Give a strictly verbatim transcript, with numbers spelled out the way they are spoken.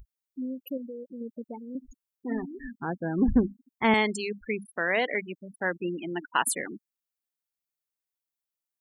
You can do it in your pajamas. Awesome. And do you prefer it, or do you prefer being in the classroom?